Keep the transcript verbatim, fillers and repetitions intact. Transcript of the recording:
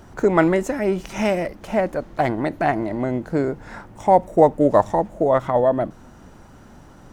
คือมันไม่ใช่แค่แค่จะแต่งไม่แต่งเนี่ยมึงคือครอบครัวกูกับครอบครัวเขาว่าแบบ